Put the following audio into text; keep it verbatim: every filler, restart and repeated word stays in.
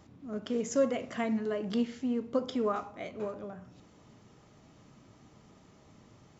okay so that kind like give you perk you up at work lah